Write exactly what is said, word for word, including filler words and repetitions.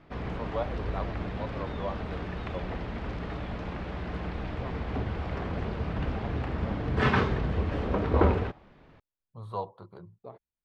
قصاد واحد وبيلعبوا في المضرب اللي هو عامل زي المضرب. بالظبط كده. صح.